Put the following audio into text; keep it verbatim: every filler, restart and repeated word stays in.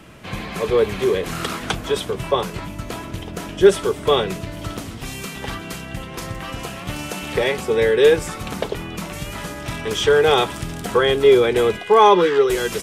I'll go ahead and do it just for fun. Just for fun. Okay, so there it is. And sure enough, brand new. I know it's probably really hard to